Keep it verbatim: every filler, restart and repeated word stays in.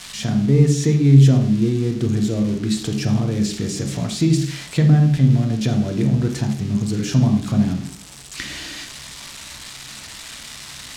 شنبه سوم ژانویه دو هزار و بیست و چهار اسپیس فارسی است که من پیمان جمالی اون رو تقدیم حضور شما میکنم.